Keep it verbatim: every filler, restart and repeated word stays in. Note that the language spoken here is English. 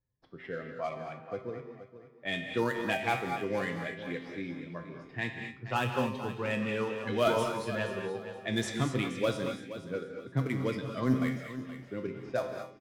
per share on the bottom line quickly. And during and that happened during that G F C when the market was tanking. Because iPhones were brand new. And it was. It was inevitable. And this company wasn't, the company wasn't owned by, so nobody could sell it.